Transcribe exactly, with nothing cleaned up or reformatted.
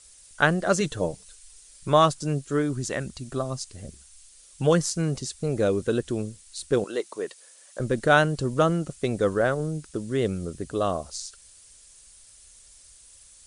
And as he talked, Marston drew his empty glass to him, moistened his finger with a little spilt liquid, and began to run the finger round the rim of the glass.